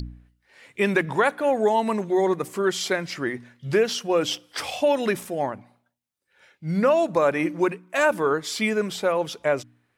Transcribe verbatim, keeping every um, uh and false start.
In the Greco-Roman world of the first century, this was totally foreign. Nobody would ever see themselves as